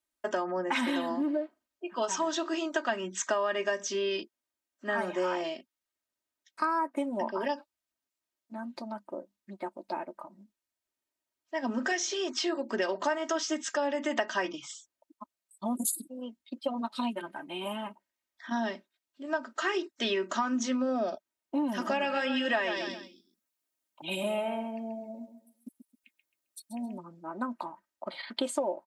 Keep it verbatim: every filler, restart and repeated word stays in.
だと思うんですけど結構装飾品とかに使われがちなので、はいはい、あーでもなんか裏なんとなく見たことあるかも。なんか昔中国でお金として使われてた貝です。本当に貴重な貝なんだね。はい。でなんか貝っていう漢字も宝貝由来。へえ。そうなんだ。なんかこれ吹けそ